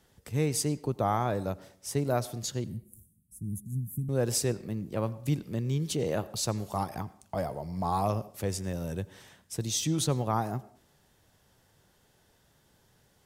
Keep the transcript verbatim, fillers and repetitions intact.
Hey, se Godard, eller se Lars von Trier. Find ud af det selv, men jeg var vild med ninjaer og samuraier, og jeg var meget fascineret af det. Så de syv samuraier,